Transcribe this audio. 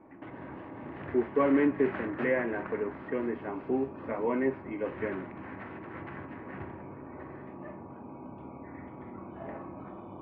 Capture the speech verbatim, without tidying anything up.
Usualmente se emplea en la producción de shampoos, jabones y lociones.